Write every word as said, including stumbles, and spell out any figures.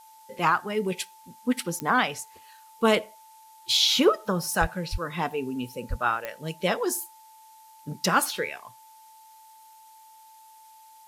that way, which which was nice. But shoot, those suckers were heavy when you think about it. Like that was industrial.